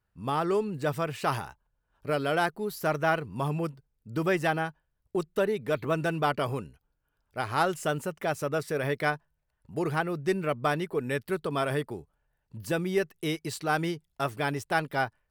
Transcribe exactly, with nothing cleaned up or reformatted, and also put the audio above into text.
मालोम जफर शाह र लडाकु सरदार महमुद दुवैजना उत्तरी गठबन्धनबाट हुन् र हाल संसदका सदस्य रहेका बुर्हानुद्दिन रब्बानीको नेतृत्वमा रहेको जमियत ए इस्लामी अफगानिस्तानका